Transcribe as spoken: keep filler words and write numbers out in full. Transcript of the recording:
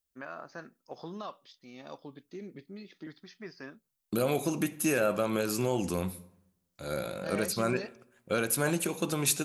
Ya sen okulunu ne yapmıştın ya? Okul bitti mi? Bitmiş, bitmiş miydi senin? Benim okul bitti ya. Ben mezun oldum. Ee, Ee, öğretmenlik, şimdi öğretmenlik okudum işte.